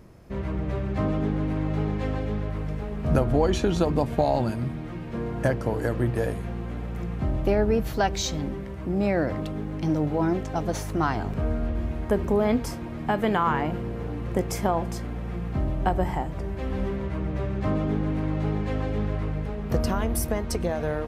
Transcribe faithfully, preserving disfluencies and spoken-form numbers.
The voices of the fallen echo every day. Their reflection mirrored in the warmth of a smile. The glint of an eye, the tilt of a head. The time spent together